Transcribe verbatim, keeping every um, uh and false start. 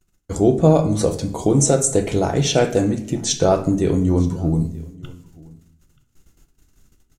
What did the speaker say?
Europa muss auf dem Grundsatz der Gleichheit der Mitgliedstaaten der Union beruhen.